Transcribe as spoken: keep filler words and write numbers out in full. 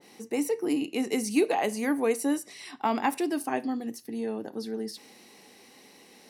is basically is, is you guys, your voices. Um, after the five more minutes video that was released